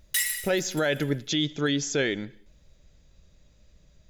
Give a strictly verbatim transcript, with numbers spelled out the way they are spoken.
Place red with G three soon.